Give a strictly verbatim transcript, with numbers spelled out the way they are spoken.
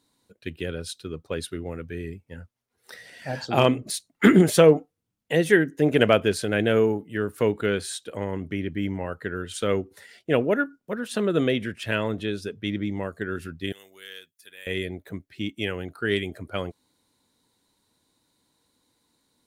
to get us to the place we want to be. Yeah. Absolutely. Um, so as you're thinking about this, and I know you're focused on B two B marketers, so, you know, what are, what are some of the major challenges that B two B marketers are dealing with today and compete, you know, in creating compelling